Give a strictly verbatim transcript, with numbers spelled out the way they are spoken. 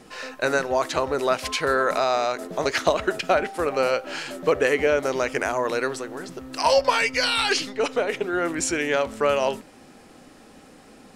and then walked home and left her uh, on the collar died in front of the bodega, and then like an hour later was like, where's the, oh my gosh, and go back in the room and be sitting out front all